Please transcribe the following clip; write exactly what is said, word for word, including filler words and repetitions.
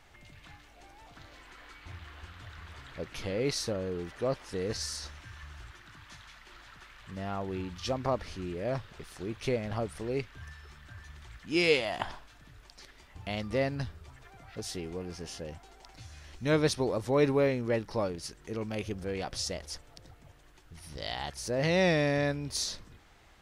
Okay, so we've got this. Now we jump up here, if we can, hopefully. Yeah! And then, let's see, what does this say? Nervous will avoid wearing red clothes. It'll make him very upset. That's a hint.